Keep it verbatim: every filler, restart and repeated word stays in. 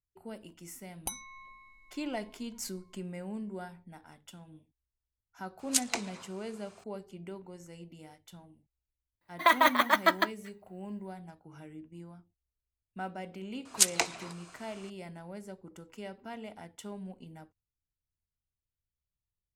ilikuwa ikisema kila kitu kimeundwa na atomu. Hakuna kinachoweza kuwa kidogo zaidi ya atomu. Atomu haiwezi kuundwa na kuharibiwa. Mabadiliko ya kikemikali yanaweza kutokea pale atomu inapo